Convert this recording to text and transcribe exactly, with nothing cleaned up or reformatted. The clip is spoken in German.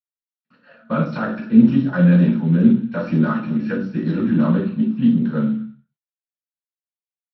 Wann zeigt endlich einer den Hummeln, dass sie nach dem Gesetz der Aerodynamik nicht fliegen können?